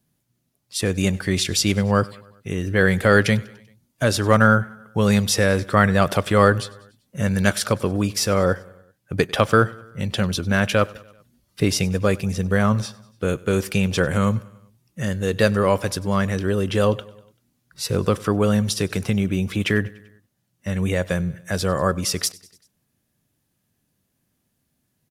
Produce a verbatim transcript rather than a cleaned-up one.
So the increased receiving work is very encouraging. As a runner, Williams has grinded out tough yards, and the next couple of weeks are a bit tougher in terms of matchup, facing the Vikings and Browns, but both games are at home, and the Denver offensive line has really gelled. So look for Williams to continue being featured, and we have him as our R B six.